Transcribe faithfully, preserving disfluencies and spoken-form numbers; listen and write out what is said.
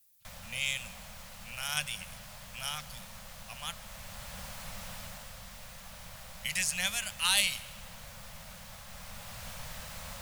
నేను, నాది, నాకు, ఆ మాట. It is never I.